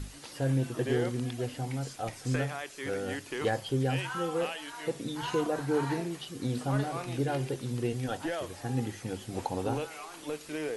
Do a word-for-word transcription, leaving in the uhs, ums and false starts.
sosyal medyada gördüğümüz yaşamlar aslında e, gerçeği yansıtıyor ve hep iyi şeyler gördüğümüz için insanlar biraz da imreniyor açıkçası. Sen ne düşünüyorsun bu konuda?